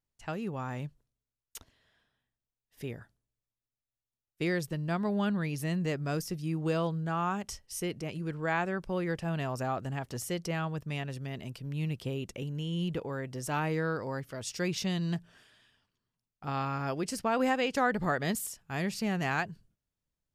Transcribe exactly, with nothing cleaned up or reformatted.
Tell you why. Fear. Fear is the number one reason that most of you will not sit down. You would rather pull your toenails out than have to sit down with management and communicate a need or a desire or a frustration, uh, which is why we have H R departments. I understand that.